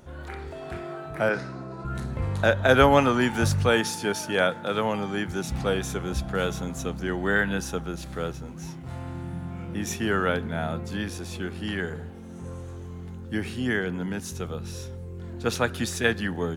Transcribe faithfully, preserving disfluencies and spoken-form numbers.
I, I, I don't want to leave this place just yet. I don't want to leave this place of His presence, of the awareness of His presence. He's here right now. Jesus, you're here. You're here in the midst of us. Just like you said you were,